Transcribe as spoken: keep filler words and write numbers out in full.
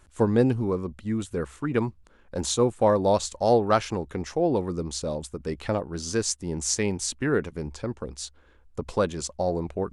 for men who have abused their freedom and so far lost all rational control over themselves that they cannot resist the insane spirit of intemperance, the pledge is all-important.